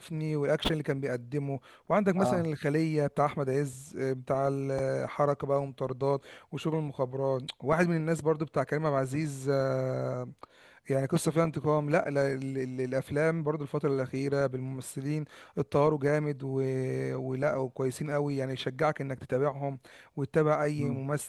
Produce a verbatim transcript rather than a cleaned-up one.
حسني والاكشن اللي كان بيقدمه. وعندك مثلا اه. الخليه بتاع احمد عز، آه، بتاع الحركه بقى ومطاردات وشغل المخابرات. واحد من الناس برضو بتاع كريم عبد العزيز، آه، يعني قصة فيها انتقام. لا لا، ال- ال- الأفلام برضو الفترة الأخيرة بالممثلين اتطوروا جامد و... ولا وكويسين قوي، يعني يشجعك إنك تتابعهم وتتابع أي مم. ممثل